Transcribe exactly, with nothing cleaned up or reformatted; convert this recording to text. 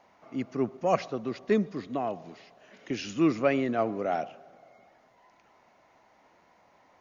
e proposta dos tempos novos que Jesus vem inaugurar.